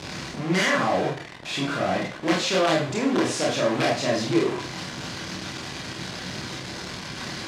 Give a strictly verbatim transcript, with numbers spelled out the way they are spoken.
"Now," she cried, "what shall I do with such a wretch as you?"